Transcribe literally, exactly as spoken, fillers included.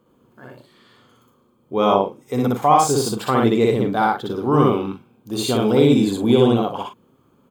Right. Well, in the process of trying to get him back to the room, this young lady is wheeling up